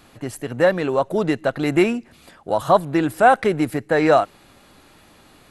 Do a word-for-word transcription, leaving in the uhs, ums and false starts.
استخدام الوقود التقليدي وخفض الفاقد في التيار.